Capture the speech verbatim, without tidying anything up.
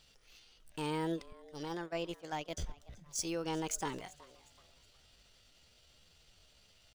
And comment and rate if you like it. See you again next time, guys.